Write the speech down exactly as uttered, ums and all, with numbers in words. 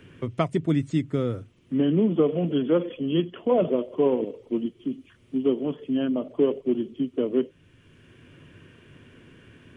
partis politiques. Mais nous avons déjà signé trois accords politiques. Nous avons signé un accord politique avec